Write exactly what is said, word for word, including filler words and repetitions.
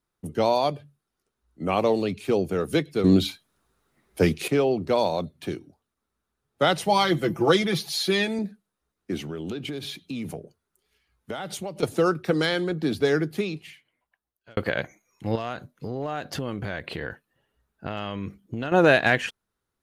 God not only kill their victims, they kill God too. That's why the greatest sin is religious evil. That's what the third commandment is there to teach. Okay, a lot, a lot to unpack here. Um, none of that actually